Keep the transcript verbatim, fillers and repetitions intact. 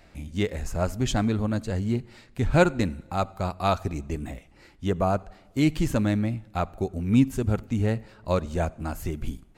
یہ احساس بھی شامل ہونا چاہیے کہ ہر دن آپ کا آخری دن ہے۔ یہ بات ایک ہی سمے میں آپ کو امید سے بھرتی ہے اور یاتنا سے بھی۔